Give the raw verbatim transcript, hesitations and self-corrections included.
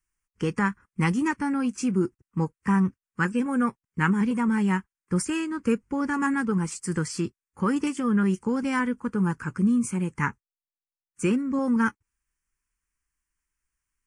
下駄、なぎなたの一部、木管、揚げ物、鉛玉や土製の鉄砲玉などが出土し、小出城の遺構であることが確認された。全貌が